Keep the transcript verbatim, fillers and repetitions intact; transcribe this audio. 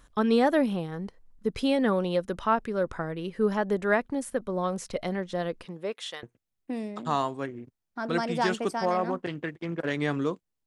On the other hand, the Pianoni of the Popular Party, who had the directness that belongs to energetic conviction, हम्म हाँ वही हाँ मतलब तुम्हारी जान teachers को पहचान है थोड़ा ना बहुत एंटरटेन करेंगे हम लोग